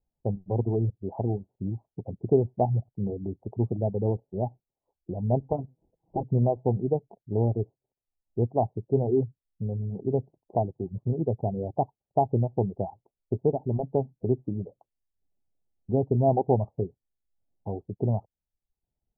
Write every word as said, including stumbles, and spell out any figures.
كان برضه ايه بيحاربوا بالسيوف، وكان في كده سلاح مح- بيفتكروه في اللعبه دوت سلاح، لما انت تحمي معصم ايدك اللي هو الريست، يطلع سكينه ايه من ايدك تطلع لفوق، مش من ايدك يعني، هي تحت تحت المعصم بتاعك، تتفتح لما انت تريست ايدك، زي كانها مطوه مخفيه او سكينه مخفيه.